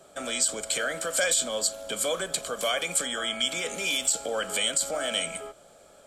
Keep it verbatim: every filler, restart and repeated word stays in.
Families with caring professionals devoted to providing for your immediate needs or advanced planning.